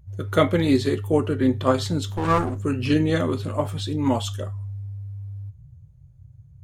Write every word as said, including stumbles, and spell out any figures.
The company is headquartered in Tysons Corner, Virginia with an office in Moscow.